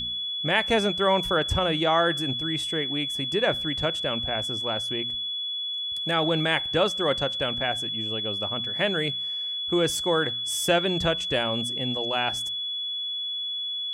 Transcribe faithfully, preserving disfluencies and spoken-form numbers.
Mac hasn't thrown for a ton of yards in three straight weeks. He did have three touchdown passes last week. Now, when Mac does throw a touchdown pass, it usually goes to Hunter Henry, who has scored seven touchdowns in the last